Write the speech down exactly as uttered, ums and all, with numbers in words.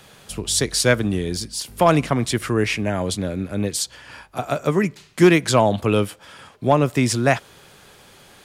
what, six, seven years. It's finally coming to fruition now, isn't it? And, and it's a, a really good example of one of these left